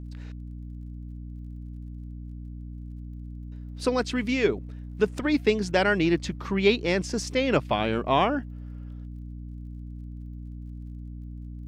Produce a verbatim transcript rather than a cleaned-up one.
So let's review. The three things that are needed to create and sustain a fire are